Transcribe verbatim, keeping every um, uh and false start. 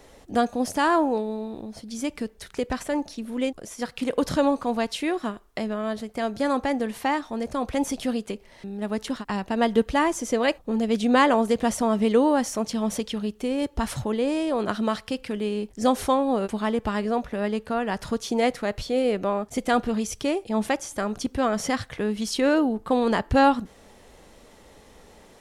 d'un constat où on, on se disait que toutes les personnes qui voulaient circuler autrement qu'en voiture, eh ben, j'étais bien en peine de le faire en étant en pleine sécurité. La voiture a pas mal de place et c'est vrai qu'on avait du mal en se déplaçant à vélo à se sentir en sécurité, pas frôler. On a remarqué que les enfants, pour aller par exemple à l'école à trottinette ou à pied, eh ben, c'était un peu risqué. Et en fait, c'était un petit peu un cercle vicieux où quand on a peur